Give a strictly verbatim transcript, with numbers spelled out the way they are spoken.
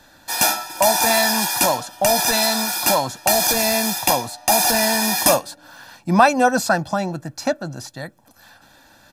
Open, close, open, close, open, close, open, close. You might notice I'm playing with the tip of the stick.